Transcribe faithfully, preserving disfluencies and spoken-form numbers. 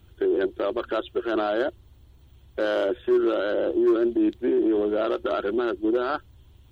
tababarkaas bixinaya sida U N D P iyo wasaaradda arrimaha gudaha